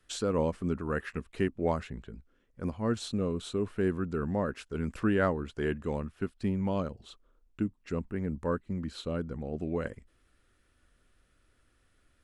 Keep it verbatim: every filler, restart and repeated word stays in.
set off in the direction of Cape Washington, and the hard snow so favored their march that in three hours they had gone fifteen miles, Duke jumping and barking beside them all the way.